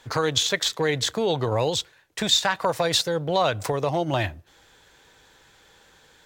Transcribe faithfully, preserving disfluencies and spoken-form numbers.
encouraged sixth grade schoolgirls to sacrifice their blood for the homeland.